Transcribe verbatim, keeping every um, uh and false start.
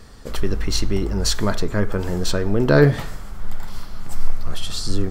to be the P C B and the schematic open in the same window. Let's just zoom